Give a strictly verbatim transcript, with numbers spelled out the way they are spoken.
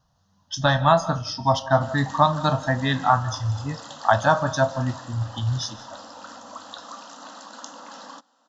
Чӑтаймасӑр Шупашкарти Кӑнтӑр-Хӗвел Анӑ ҫинчи ача-пӑча поликлиникине ҫитрӗ.